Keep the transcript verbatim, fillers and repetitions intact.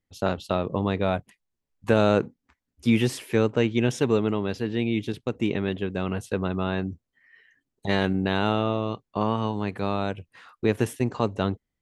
Stop, stop. Oh my God. The you just feel like you know subliminal messaging, you just put the image of donuts in my mind. And now, oh my God, we have this thing called Dunk.